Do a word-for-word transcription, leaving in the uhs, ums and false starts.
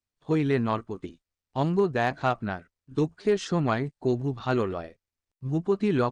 হইলে নরপতি। অঙ্গ দেখ আপনার দুঃখের সময় কভু ভালো লয়। ভূপতি লক